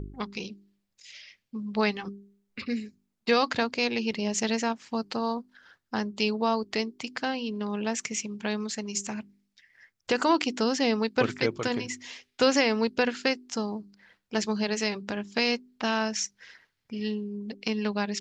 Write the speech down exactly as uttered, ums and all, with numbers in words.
Ok, bueno, yo creo que elegiría hacer esa foto antigua, auténtica y no las que siempre vemos en Instagram. Ya como que todo se ve muy ¿Por qué? perfecto, ¿Por qué? Nis- todo se ve muy perfecto. Las mujeres se ven perfectas, l- en lugares